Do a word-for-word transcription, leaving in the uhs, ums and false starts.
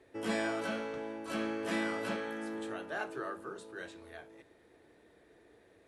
down, up, up, down, up. So we try that through our verse progression. We have